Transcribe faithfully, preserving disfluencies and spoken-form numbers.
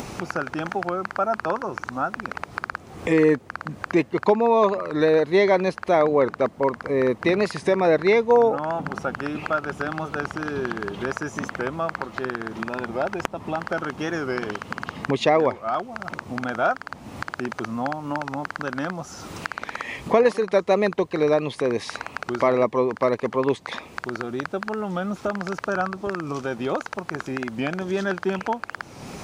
Pues el tiempo fue para todos, nadie. Eh, ¿Cómo le riegan esta huerta? ¿Por, eh, ¿Tiene sistema de riego? No, pues aquí padecemos de ese, de ese sistema porque la verdad esta planta requiere de mucha agua, de agua, humedad y pues no, no, no tenemos. ¿Cuál es el tratamiento que le dan ustedes pues, para, la, para que produzca? Pues ahorita por lo menos estamos esperando por lo de Dios porque si viene bien el tiempo